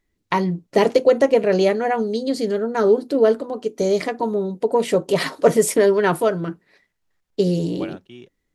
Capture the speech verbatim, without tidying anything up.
Al darte cuenta que en realidad no era un niño, sino era un adulto, igual como que te deja como un poco choqueado, por decirlo de alguna forma. Bueno, Y aquí,